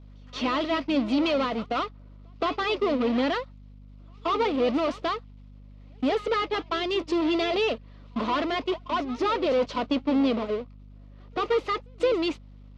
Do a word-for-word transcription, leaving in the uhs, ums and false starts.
ख्याल राख्ने जिम्मेवारी त तपाईको होइन र? अब हेर्नुहोस् त, यसबाट पानी चुहिनाले घरमाथि अझ धेरै क्षति पुग्ने भयो। तपाई साच्चै मिस